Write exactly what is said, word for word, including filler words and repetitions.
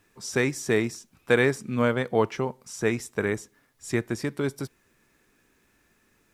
seis seis tres nueve ocho seis tres siete siete. Este es